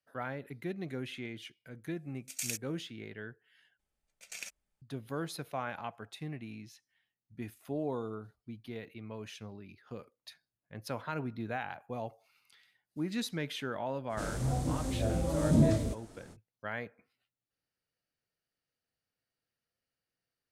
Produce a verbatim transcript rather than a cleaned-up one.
right? A good negotiator, a good ne- negotiator diversify opportunities before we get emotionally hooked. And so how do we do that? Well, we just make sure all of our options are a bit open, right?